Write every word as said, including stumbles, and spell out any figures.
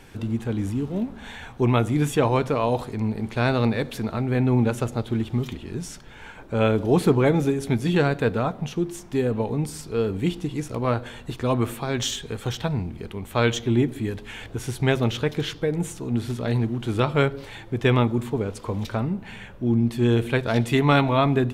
Digitalisierung. Und man sieht es ja heute auch in, in kleineren Apps, in Anwendungen, dass das natürlich möglich ist. Äh, große Bremse ist mit Sicherheit der Datenschutz, der bei uns äh, wichtig ist, aber ich glaube falsch äh, verstanden wird und falsch gelebt wird. Das ist mehr so ein Schreckgespenst und es ist eigentlich eine gute Sache, mit der man gut vorwärts kommen kann. Und äh, vielleicht ein Thema im Rahmen der